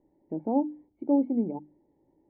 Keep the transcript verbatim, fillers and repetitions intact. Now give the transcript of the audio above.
그래서 찍어오시는 영